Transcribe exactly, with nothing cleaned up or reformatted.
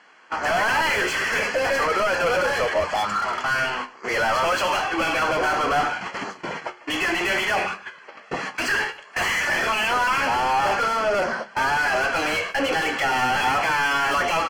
เฮ้ยโชว์ด้วยโชว์ด้วยโชว์ขอตังค์ตังค์มีอะไรบ้างโชว์โชว์แบบดูแบบแบบแบบแบบแบบนิดเดียวนิดเดียวนิดเดียวตรงนี้นะอ่าแล้วตรงนี้อันนี้นาฬิกานาฬิการอยเก้า